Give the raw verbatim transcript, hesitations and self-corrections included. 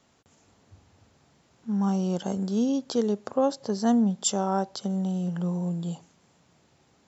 мои родители просто замечательные люди